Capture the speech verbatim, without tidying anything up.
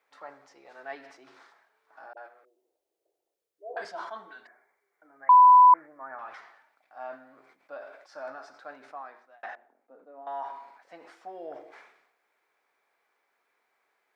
twenty and an eighty. Um, it's a hundred and an eighty in my eye. Um, but uh, and that's a twenty-five there. But there are, I think, four